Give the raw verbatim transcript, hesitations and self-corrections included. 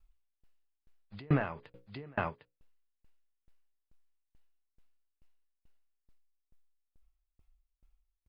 Dim out, dim out.